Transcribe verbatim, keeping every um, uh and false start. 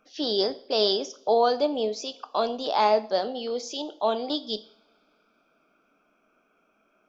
Field plays all the music on the album using only guitar.